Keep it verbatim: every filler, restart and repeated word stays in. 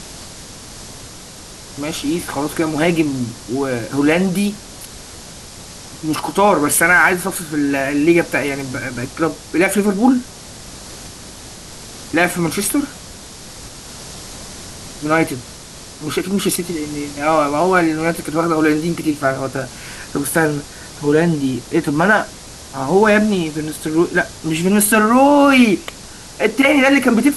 ماشي ايز خلاص كده مهاجم وهولندي مش كتار، بس انا عايز اصفصف في الليجا بتاع يعني بقى كلوب. لعب في ليفربول، لعب في مانشستر يونايتد، مش اكيد مش السيتي لان اه ما هو اليونايتد كانت واخده هولنديين كتير فعلا وقتها. طب استنى هولندي ايه؟ طب ما انا هو يا ابني فينستروي، لا مش فينستروي، التاني ده اللي كان بتدفع